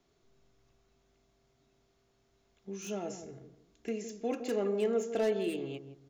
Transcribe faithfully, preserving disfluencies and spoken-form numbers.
ужасно ты испортила мне настроение